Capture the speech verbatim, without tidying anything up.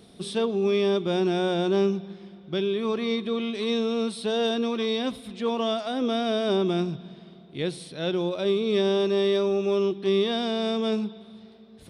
يسوي بنانه بل يريد الإنسان ليفجر أمامه يسأل أيان يوم القيامة